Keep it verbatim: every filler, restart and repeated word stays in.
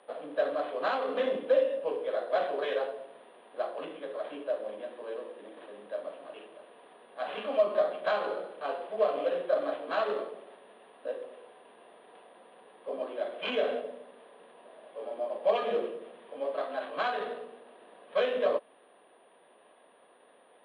internacionalmente, porque la clase obrera, la política clasista del movimiento obrero tiene que ser internacionalista. Así como el capital actúa a nivel internacional, ¿eh? como oligarquía, como monopolios, como transnacionales, frente a los